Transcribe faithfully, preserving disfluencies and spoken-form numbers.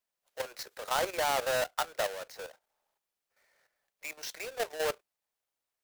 und drei Jahre andauerte. Die Muslime wurden